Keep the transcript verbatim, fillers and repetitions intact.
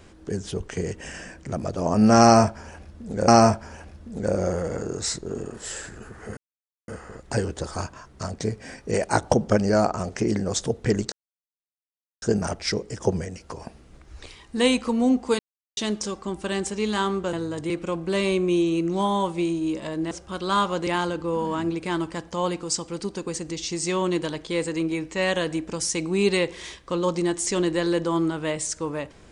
Penso che la Madonna eh, eh, aiuterà anche e accompagnerà anche il nostro pellegrinaggio ecumenico. Lei comunque nel centro conferenza di Lambeth dei problemi nuovi, eh, ne parlava del dialogo anglicano-cattolico, soprattutto queste decisioni della Chiesa d'Inghilterra di proseguire con l'ordinazione delle donne vescove.